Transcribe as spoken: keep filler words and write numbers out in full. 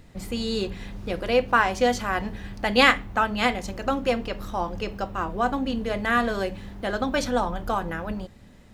ซีเดี๋ยวก็ได้ไปเชื่อฉันแต่เนี่ยตอนนี้เดี๋ยวฉันก็ต้องเตรียมเก็บของเก็บกระเป๋าว่าต้องบินเดือนหน้าเลยเดี๋ยวเราต้องไปฉลองกันก่อนนะวันนี้